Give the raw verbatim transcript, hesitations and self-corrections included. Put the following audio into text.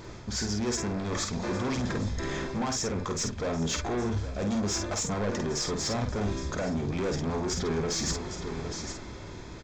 с известным нью-йоркским художником, мастером концептуальной школы, одним из основателей соцарта, крайне влиятельного в истории российского.